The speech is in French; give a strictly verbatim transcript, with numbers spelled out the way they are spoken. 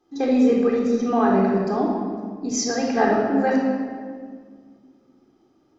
Radicalisé politiquement avec le temps, il se réclame ouvertement